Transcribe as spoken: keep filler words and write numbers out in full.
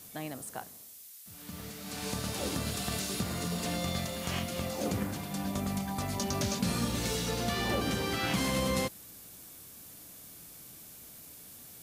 नहीं, नमस्कार।